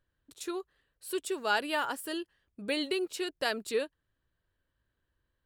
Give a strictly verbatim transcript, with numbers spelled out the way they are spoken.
چھُ سُہ چھُ واریاہ اَصٕل بِلڈِنٛگ چھِ تَمچہِ۔